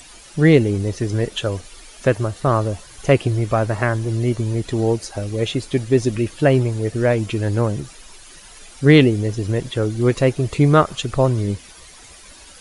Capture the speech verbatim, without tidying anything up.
"Really, Missus Mitchell," said my father, taking me by the hand and leading me towards her, where she stood visibly flaming with rage and annoyance. "Really, Missus Mitchell, you are taking too much upon you."